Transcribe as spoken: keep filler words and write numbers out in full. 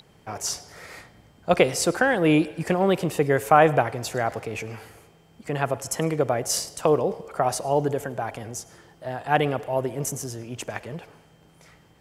Okay, so currently you can only configure five backends for your application. You can have up to ten gigabytes total across all the different backends, uh, adding up all the instances of each backend.